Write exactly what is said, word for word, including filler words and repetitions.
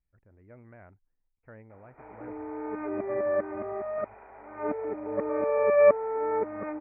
and a young man carrying a lighted lantern.